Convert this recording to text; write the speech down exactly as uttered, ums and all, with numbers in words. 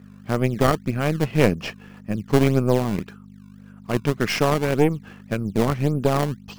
having got behind the hedge and put him in the light. I took a shot at him and brought him down